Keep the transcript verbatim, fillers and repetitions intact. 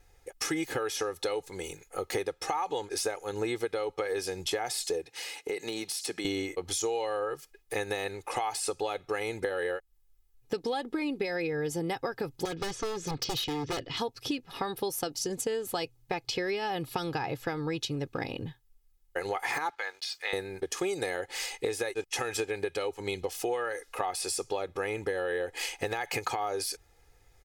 a precursor of dopamine. Okay, the problem is that when levodopa is ingested, it needs to be absorbed and then cross the blood-brain barrier. The blood-brain barrier is a network of blood vessels and tissue that help keep harmful substances like bacteria and fungi from reaching the brain. And what happens in between there is that it turns it into dopamine before it crosses the blood-brain barrier, and that can cause